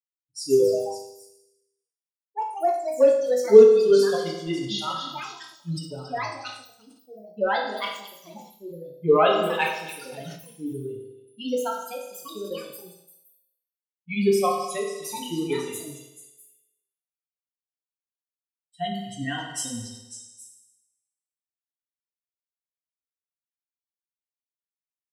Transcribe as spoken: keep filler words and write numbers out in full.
C'est Où est-ce qu'il doit se capitaliser une charge into the Your right will access the tank through the lid. Your right will access the tank through the lid. Use a soft sets to secure the lid. Use a soft sets to secure the lid. Tank is now ascending.